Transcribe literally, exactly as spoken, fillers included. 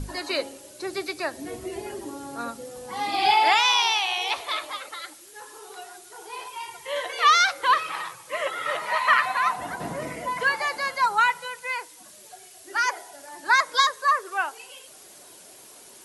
就去，就就就就，嗯。哎！就就就就，one two three，last last last last bro。